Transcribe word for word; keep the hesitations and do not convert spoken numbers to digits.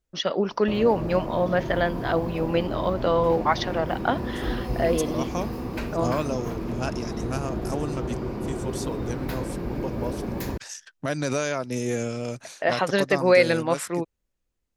مش هاقول كل يوم، يوم آه مثلًا أو يومين آه وعشرة لأ، آآ يعني بصراحة آه. آه لو ما يعني ما أول ما بيكون في فرصة قدّامي إن أنا أقف في المطبخ باقف في المطبخ، مع إن ده يعني آآ حظر اعتقاد عند تجوال ناس كت المفروض.